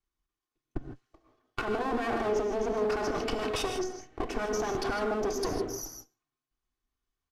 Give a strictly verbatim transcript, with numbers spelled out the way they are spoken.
I'm all about those invisible cosmic connections that transcend time and distance.